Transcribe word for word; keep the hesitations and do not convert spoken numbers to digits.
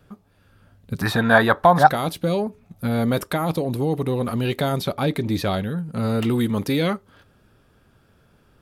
Het is een uh, Japans ja. kaartspel uh, met kaarten ontworpen door een Amerikaanse icon designer, uh, Louis Mantia.